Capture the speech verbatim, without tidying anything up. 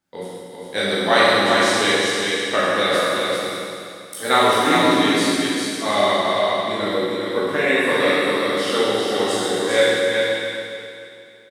of and the white and white sticks are dusty. And I was reading this, uh, you know, preparing for the, for the show, of course, and, and